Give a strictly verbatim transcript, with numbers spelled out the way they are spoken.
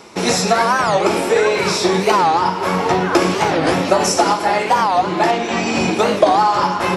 Is nou een feestje, ja. Dan staat hij nou mijn lieve pa.